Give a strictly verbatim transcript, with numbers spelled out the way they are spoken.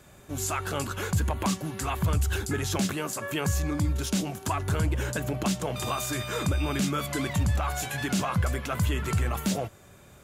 Ça craindre, c'est pas par goût de la feinte, mais les gens bien, ça devient synonyme de je pas tringue. Elles vont pas t'embrasser. Maintenant les meufs te mettent une tarte si tu débarques avec la vieille dégaine à franc.